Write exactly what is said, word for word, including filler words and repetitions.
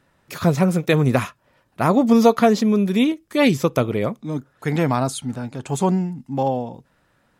급격한 상승 때문이다. 라고 분석한 신문들이 꽤 있었다 그래요. 굉장히 많았습니다. 그러니까 조선 뭐